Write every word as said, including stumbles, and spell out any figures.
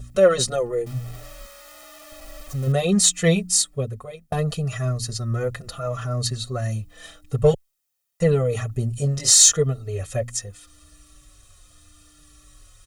there is no room. On the main streets, where the great banking houses and mercantile houses lay, the Bolshevik artillery had been indiscriminately effective.